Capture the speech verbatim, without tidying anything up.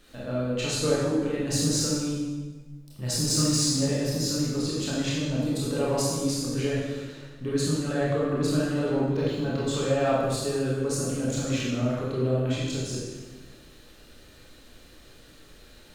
často jako úplně nesmyslný, nesmyslný směry, nesmyslný prostě přemýšlení nad tím, co teda vlastně jíst, protože kdybychom měli jako, kdybychom neměli volbu, tak jíme to, co je a prostě vůbec nad tím nepřemýšlíme, jako to udělali naši předci.